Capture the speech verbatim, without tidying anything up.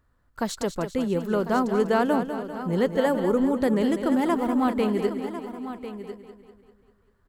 கஷ்டப்பட்டு எவ்வளவுதான் உழுதாலும் நிலத்துல ஒரு மூட்டை நெல்லுக்கு மேல வரமாட்டேங்குது.